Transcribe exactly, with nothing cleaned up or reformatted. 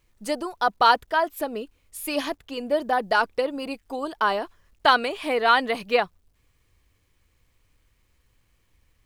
ਜਦੋਂ ਅਪਾਤਕਾਲ ਸਮੇਂ ਸਿਹਤ ਕੇਂਦਰ ਦਾ ਡਾਕਟਰ ਮੇਰੇ ਕੋਲ ਆਇਆ ਤਾਂ ਮੈਂ ਹੈਰਾਨ ਰਹਿ ਗਿਆ।